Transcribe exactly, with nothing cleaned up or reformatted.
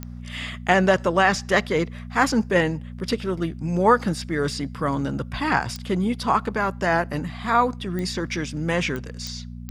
and that the last decade hasn't been particularly more conspiracy-prone than the past. Can you talk about that, and how do researchers measure this?